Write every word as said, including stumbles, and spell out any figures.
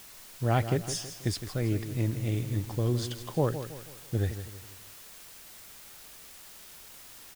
Rackets is played in an enclosed court with a